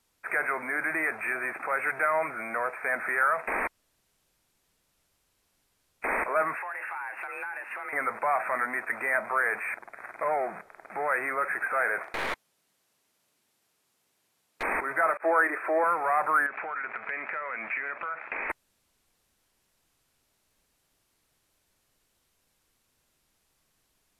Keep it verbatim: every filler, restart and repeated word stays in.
Scheduled nudity at Jizzy's Pleasure Domes in North San Fierro. eleven forty-five, some nut is swimming in the buff underneath the Gant Bridge. Oh boy, he looks excited. We've got a four eighty-four, robbery reported at the Binco in Juniper.